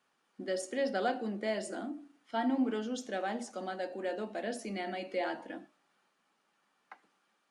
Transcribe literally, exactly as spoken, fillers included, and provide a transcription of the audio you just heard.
Després de la contesa, fa nombrosos treballs com a decorador per a cinema i teatre.